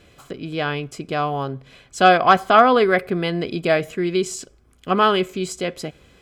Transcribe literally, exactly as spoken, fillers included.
that you're going to go on. So I thoroughly recommend that you go through this. I'm only a few steps